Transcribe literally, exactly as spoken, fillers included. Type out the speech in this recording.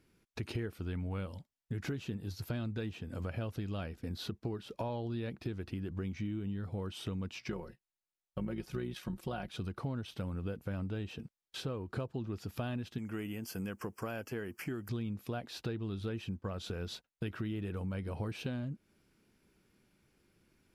to care for them well. Nutrition is the foundation of a healthy life and supports all the activity that brings you and your horse so much joy. omega threes from flax are the cornerstone of that foundation. So, coupled with the finest ingredients and their proprietary Pure Glean flax stabilization process, they created Omega Horseshine,